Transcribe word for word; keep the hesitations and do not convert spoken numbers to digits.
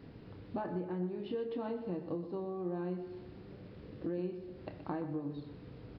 But the unusual choice has also raised, raised eyebrows.